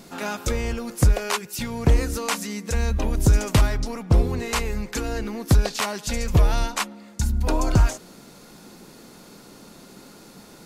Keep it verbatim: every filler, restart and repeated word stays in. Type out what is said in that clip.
Cafeluță, îți urez o zi drăguță, vibe-uri bune în cănuță, ce altceva. Spor la